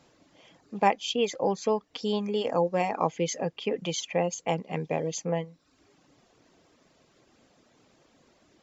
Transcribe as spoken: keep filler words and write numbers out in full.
But she is also keenly aware of his acute distress and embarrassment.